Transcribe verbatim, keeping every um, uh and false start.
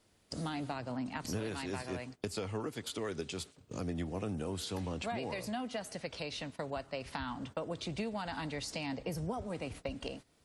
Mind-boggling, absolutely mind-boggling. It's, it's a horrific story that just, I mean, you want to know so much right, more. Right, there's no justification for what they found. But what you do want to understand is what were they thinking?